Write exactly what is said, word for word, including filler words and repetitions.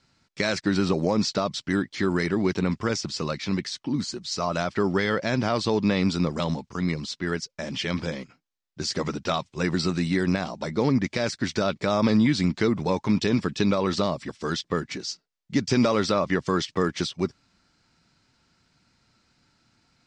Caskers is a one-stop spirit curator with an impressive selection of exclusive, sought-after, rare, and household names in the realm of premium spirits and champagne. Discover the top flavors of the year now by going to Caskers dot com and using code welcome ten for ten dollars off your first purchase. Get ten dollars off your first purchase with